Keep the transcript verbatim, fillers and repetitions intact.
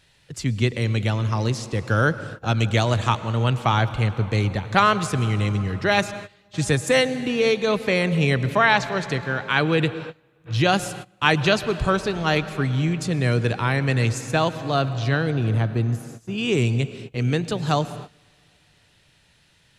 to get a Miguel and Holly sticker. Uh, Miguel at hot ten fifteen tampa bay dot com. Just send me your name and your address. She says, San Diego fan here. Before I ask for a sticker, I would just, I just would personally like for you to know that I am in a self-love journey and have been seeing a mental health